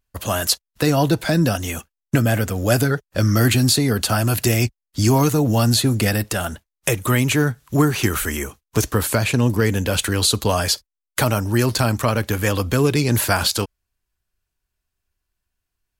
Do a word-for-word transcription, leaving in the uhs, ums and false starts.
plants. They all depend on you. No matter the weather, emergency, or time of day, you're the ones who get it done. At Grainger, we're here for you with professional-grade industrial supplies. Count on real-time product availability and fast delivery.